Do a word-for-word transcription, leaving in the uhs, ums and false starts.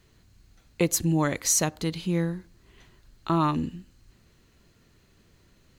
it's more accepted here. Um,